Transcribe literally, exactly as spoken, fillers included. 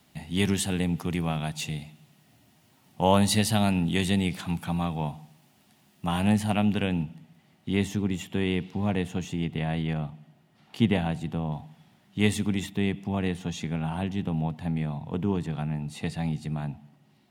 예루살렘 거리와 같이 온 세상은 여전히 캄캄하고 많은 사람들은 예수 그리스도의 부활의 소식에 대하여 기대하지도 예수 그리스도의 부활의 소식을 알지도 못하며 어두워져가는 세상이지만